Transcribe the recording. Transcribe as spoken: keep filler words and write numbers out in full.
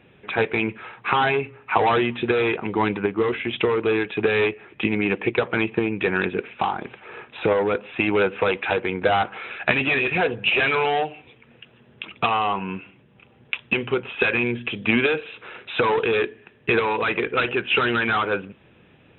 typing, "Hi, how are you today? I'm going to the grocery store later today. Do you need me to pick up anything? Dinner is at five. So let's see what it's like typing that. And again, it has general um, input settings to do this. So it it'll like it like it's showing right now. It has